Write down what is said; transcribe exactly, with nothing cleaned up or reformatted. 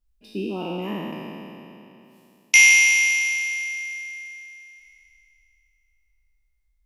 be automatic.